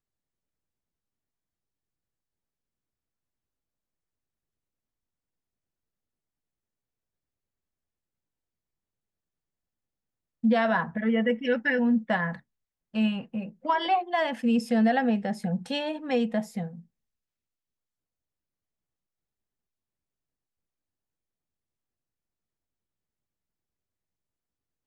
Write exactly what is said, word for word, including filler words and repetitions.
Ya va, pero yo te quiero preguntar, eh, eh, ¿cuál es la definición de la meditación? ¿Qué es meditación?